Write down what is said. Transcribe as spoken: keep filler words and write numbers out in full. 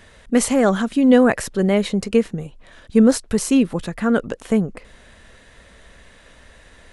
Miss Hale, have you no explanation to give me? You must perceive what I cannot but think.